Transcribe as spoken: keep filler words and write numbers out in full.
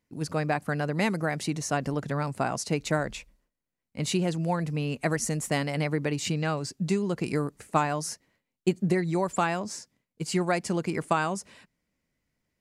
was going back for another mammogram, she decided to look at her own files, take charge. And she has warned me ever since then, and everybody she knows, do look at your files. It, they're your files. It's your right to look at your files.